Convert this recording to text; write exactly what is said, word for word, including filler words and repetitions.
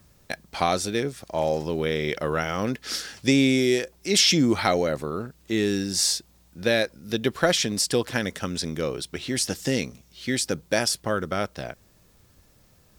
positive all the way around. The issue, however, is that the depression still kind of comes and goes. But here's the thing. Here's the best part about that.